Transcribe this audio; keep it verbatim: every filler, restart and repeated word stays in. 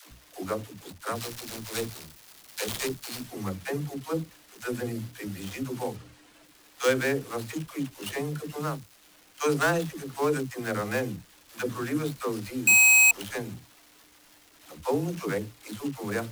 Когато подкрепата на човека беше и умъртен по път, за да ни приближи до Бога. Той бе във всичко изкушен като нас. Той знаеше какво е да си наранен, да пролива стълзи, изкушен. Напълно човек Исус умря